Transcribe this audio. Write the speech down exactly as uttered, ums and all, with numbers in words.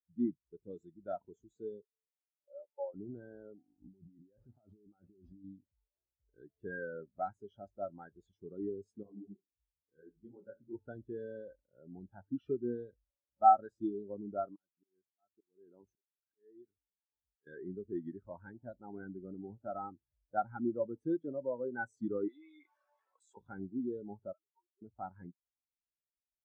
دید به تازگی در خصوص قانون مدیریت فضای مجازی که بحثش هست در مجلس شورای اسلامی. یه مدتی گفتن که منتفی شده بررسی این قانون در مجلس، اعلام شد این رو پیگیری خواهند کرد نمایندگان محترم. در همین رابطه جناب آقای نصیرایی سخنگوی محترم فرهنگی